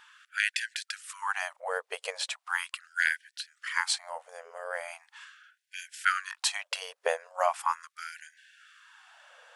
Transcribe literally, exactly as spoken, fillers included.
I attempted to ford it where it begins to break in rapids and passing over the moraine, but found it too deep and rough on the bottom.